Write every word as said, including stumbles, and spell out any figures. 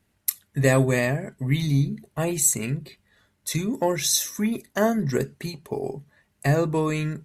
There were really, I think, two or three hundred people elbowing